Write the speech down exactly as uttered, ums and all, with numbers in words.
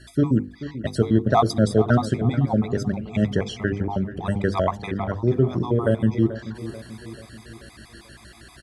food, and so your metabolism is slowed down, so your main mechanism can't get straight from the blank is off. You have a little bit more energy.